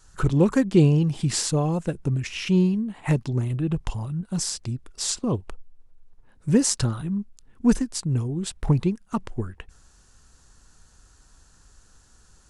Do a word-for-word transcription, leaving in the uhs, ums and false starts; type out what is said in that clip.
could look again, he saw that the machine had landed upon a steep slope, this time with its nose pointing upward.